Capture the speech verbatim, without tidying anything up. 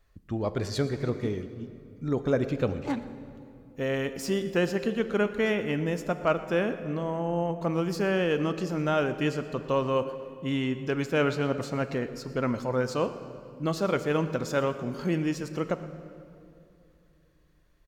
tu apreciación, que creo que lo clarifica muy bien. Eh, sí, te decía que yo creo que en esta parte, no, cuando dice no quise nada de ti excepto todo y debiste haber sido una persona que supiera mejor de eso, no se refiere a un tercero, como bien dices, creo que